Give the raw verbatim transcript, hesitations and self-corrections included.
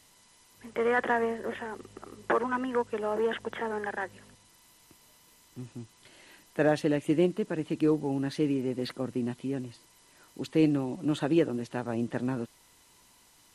Me enteré a través, o sea, por un amigo que lo había escuchado en la radio. Uh-huh. Tras el accidente parece que hubo una serie de descoordinaciones. Usted no, no sabía dónde estaba internado.